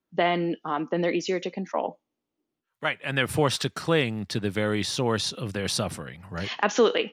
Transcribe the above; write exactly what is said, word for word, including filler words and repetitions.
then um, then they're easier to control. Right. And they're forced to cling to the very source of their suffering, right? Absolutely.